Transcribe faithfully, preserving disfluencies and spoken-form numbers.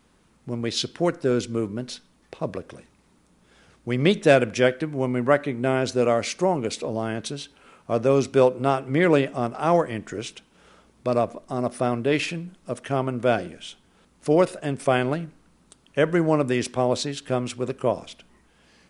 when we support those movements publicly. We meet that objective when we recognize that our strongest alliances are those built not merely on our interest, but of, on a foundation of common values. Fourth and finally, every one of these policies comes with a cost.